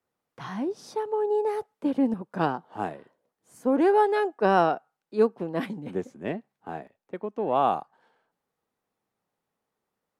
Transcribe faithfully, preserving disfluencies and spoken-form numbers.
代謝もになってるのか。はい。それはなんか良くないね。ですね。はい。ってことは